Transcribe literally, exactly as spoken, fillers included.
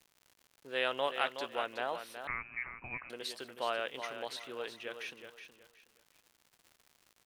They are not acted by mouth, administered via intramuscular injection.